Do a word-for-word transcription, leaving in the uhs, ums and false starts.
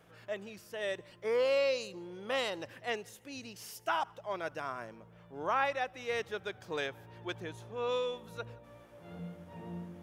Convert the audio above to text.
And he said, amen. And Speedy stopped on a dime right at the edge of the cliff with his hooves